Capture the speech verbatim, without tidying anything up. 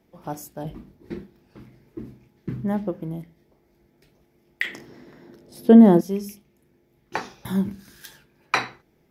hastayım. Ne yapabilirim? Sütun Aziz